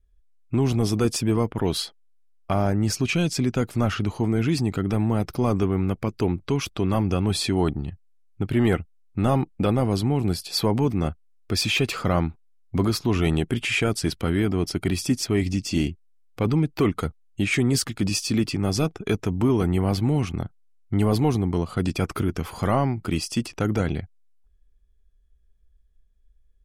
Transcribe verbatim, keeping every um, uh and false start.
Нужно задать себе вопрос: а не случается ли так в нашей духовной жизни, когда мы откладываем на потом то, что нам дано сегодня? Например, нам дана возможность свободно посещать храм, богослужение, причащаться, исповедоваться, крестить своих детей. Подумать только, еще несколько десятилетий назад это было невозможно. Невозможно было ходить открыто в храм, крестить и так далее.